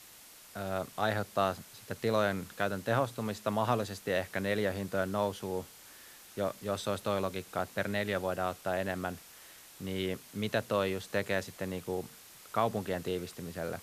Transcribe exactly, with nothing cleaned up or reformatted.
ö, aiheuttaa sitten tilojen käytön tehostumista, mahdollisesti ehkä neliöhintojen nousua, jo, jos olisi toi logiikka, että per neljä voidaan ottaa enemmän, niin mitä toi just tekee sitten niinku kaupunkien tiivistymiselle?